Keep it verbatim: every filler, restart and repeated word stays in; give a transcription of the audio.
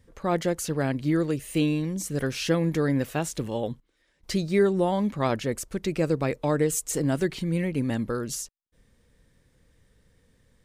projects around yearly themes that are shown during the festival, to year-long projects put together by artists and other community members.